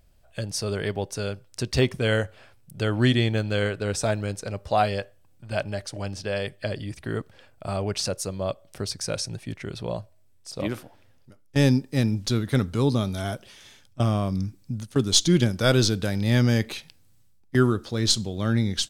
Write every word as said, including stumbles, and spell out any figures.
And so they're able to to take their their reading and their their assignments and apply it that next Wednesday at youth group, uh, which sets them up for success in the future as well. So beautiful. And and to kind of build on that, um, for the student, that is a dynamic, irreplaceable learning experience